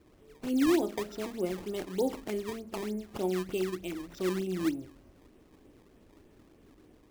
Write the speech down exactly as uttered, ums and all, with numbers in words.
He knew a person who has met both Alvin Tan Cheong Kheng and Sonny Liew.